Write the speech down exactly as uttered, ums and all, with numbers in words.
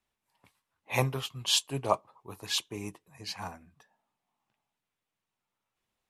Henderson stood up with a spade in his hand.